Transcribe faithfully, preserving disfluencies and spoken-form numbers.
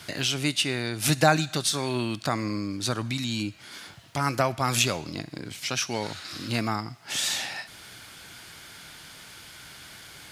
że wiecie, wydali to, co tam zarobili, Pan dał, Pan wziął, nie? Przeszło, nie ma.